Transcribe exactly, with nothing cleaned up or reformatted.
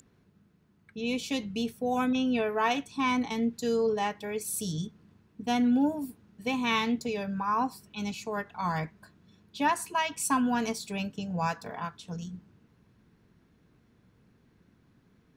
You should be forming your right hand into letter C. Then move the hand to your mouth in a short arc, just like someone is drinking water actually.